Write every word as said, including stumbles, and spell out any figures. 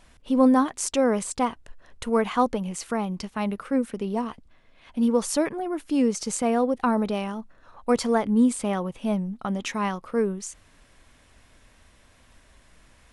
He will not stir a step toward helping his friend to find a crew for the yacht, and he will certainly refuse to sail with Armadale or to let me sail with him on the trial cruise.